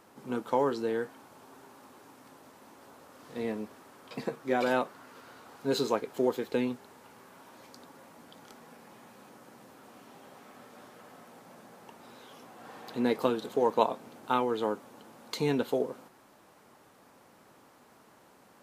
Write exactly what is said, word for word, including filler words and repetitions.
no cars there, and got out. This was like at four fifteen. And they closed at four o'clock. Hours are ten to four.